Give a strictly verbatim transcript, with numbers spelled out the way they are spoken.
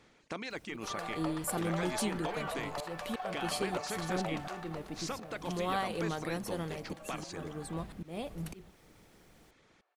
También aquí en Usaquén, et ça me motive de continuer. J'ai pu empêcher l'accident de deux de mes petits frères. Moi et ma grande sœur, on a été malheureusement, mais